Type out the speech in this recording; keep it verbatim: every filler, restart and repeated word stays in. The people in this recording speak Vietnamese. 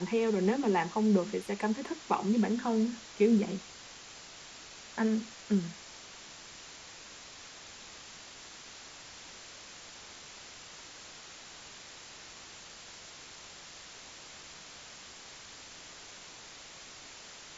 theo, rồi nếu mà làm không được thì sẽ cảm thấy thất vọng với bản thân, kiểu như vậy. Anh ừ.